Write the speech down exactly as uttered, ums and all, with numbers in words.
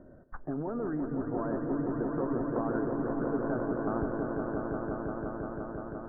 And one of the reasons why I think that the focus brought us to the